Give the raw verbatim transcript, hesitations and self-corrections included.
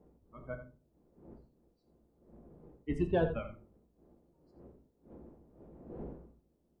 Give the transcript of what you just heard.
Okay. Is it dead though?